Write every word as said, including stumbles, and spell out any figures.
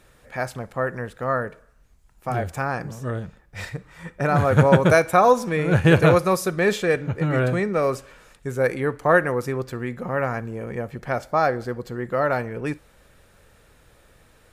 passed my partner's guard five yeah. times. Right. And I'm like, well, what that tells me yeah. there was no submission in right. between those, is that your partner was able to re-guard on you. You know, if you pass five, he was able to re-guard on you at least.